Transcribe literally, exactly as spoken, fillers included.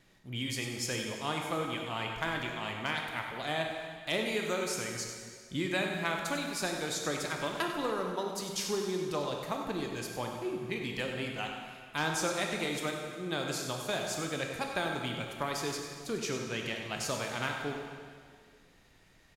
using, say, your iPhone, your iPad, your iMac, Apple Air, any of those things, you then have twenty percent go straight to Apple. And Apple are a multi-trillion dollar company at this point. They really don't need that. And so Epic Games went, no, this is not fair. So we're going to cut down the V-Bucks prices to ensure that they get less of it. And Apple